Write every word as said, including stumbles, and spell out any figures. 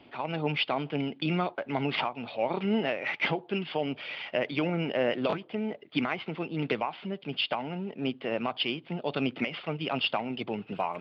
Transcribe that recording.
Kahn herum standen immer, man muss sagen, Horden, äh, Gruppen von äh, jungen äh, Leuten, die meisten von ihnen bewaffnet mit Stangen, mit äh, Macheten oder mit Messern, die an Stangen gebunden waren.